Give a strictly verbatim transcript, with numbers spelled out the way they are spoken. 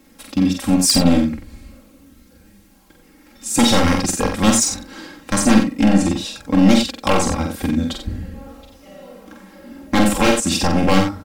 die nicht funktionieren. Sicherheit ist etwas, was man in sich und nicht außerhalb findet. Man freut sich darüber,